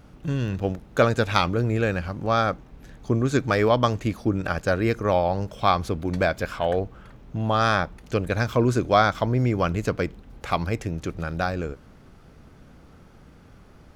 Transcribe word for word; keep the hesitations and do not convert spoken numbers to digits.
อืมผมกำลังจะถามเรื่องนี้เลยนะครับว่าคุณรู้สึกไหมว่าบางทีคุณอาจจะเรียกร้องความสมบูรณ์แบบจากเขามากจนกระทั่งเขารู้สึกว่าเขาไม่มีวันที่จะไปทำให้ถึงจุดนั้นได้เลย